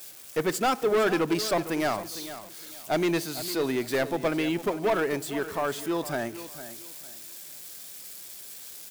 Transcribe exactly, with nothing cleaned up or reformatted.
If it's not the Word, it'll be something else. I mean, this is a silly example, but I mean, you put water into your car's fuel tank.